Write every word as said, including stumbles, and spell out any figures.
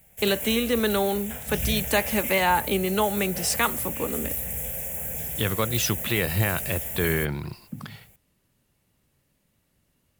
eller dele det med nogen, fordi der kan være en enorm mængde skam forbundet med det. Jeg vil godt lige supplere her, at øh,